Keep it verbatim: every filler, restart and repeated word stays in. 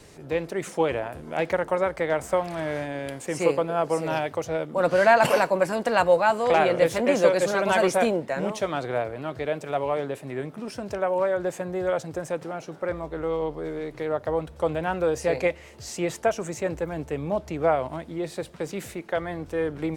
Dentro y fuera. Hay que recordar que Garzón, eh, en fin, sí, fue condenado por sí. una cosa... Bueno, pero era la, la conversación entre el abogado claro, y el defendido, eso, que es una, una cosa, cosa distinta, ¿no? Mucho más grave, ¿no? Que era entre el abogado y el defendido. Incluso entre el abogado y el defendido, la sentencia del Tribunal Supremo que lo, eh, que lo acabó condenando decía sí. que si está suficientemente motivado, ¿no? y es específicamente